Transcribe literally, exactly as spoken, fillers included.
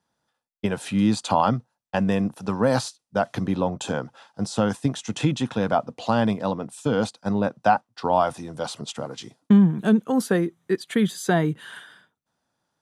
in a few years' time. And then for the rest, that can be long-term. And so think strategically about the planning element first and let that drive the investment strategy. Mm, and also, it's true to say,